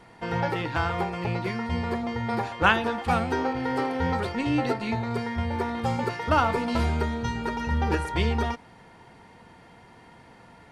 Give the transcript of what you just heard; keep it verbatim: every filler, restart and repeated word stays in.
How need you, light and flowers needed you, loving you, it's been my